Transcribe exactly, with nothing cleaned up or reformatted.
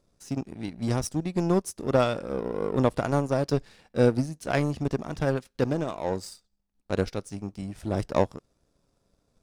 Wie, wie hast du die genutzt? Oder äh, und auf der anderen Seite, äh, wie sieht es eigentlich mit dem Anteil der Männer aus bei der Stadt Siegen, die vielleicht auch